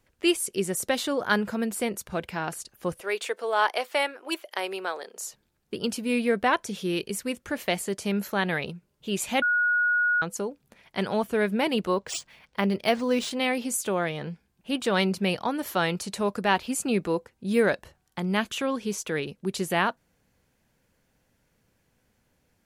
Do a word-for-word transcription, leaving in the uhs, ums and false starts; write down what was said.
This is a special Uncommon Sense podcast for three R R R F M with Amy Mullins. The interview you're about to hear is with Professor Tim Flannery. He's head counsel, an author of many books, and an evolutionary historian. He joined me on the phone to talk about his new book, Europe, A Natural History, which is out